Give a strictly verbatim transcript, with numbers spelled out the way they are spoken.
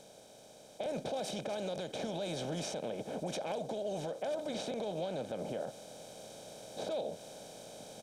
And plus, he got another two lathes recently, which I'll go over every single one of them here. So,